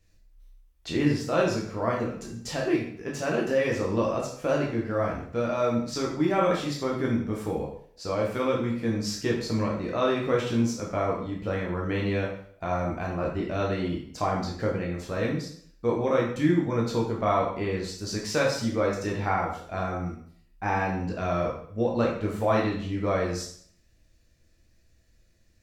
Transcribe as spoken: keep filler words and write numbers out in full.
Jesus, that is a grind. ten a, ten a day is a lot. That's a fairly good grind. But um, so we have actually spoken before. So I feel like we can skip some like the earlier questions about you playing in Romania um, and like the early times of Copenhagen Flames. But what I do want to talk about is the success you guys did have um, and uh, what like divided you guys